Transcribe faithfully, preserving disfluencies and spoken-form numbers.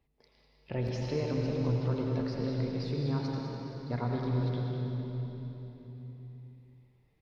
Registreerumisel kontrollitakse eelkõige sünniaastat ja ravikindlustust.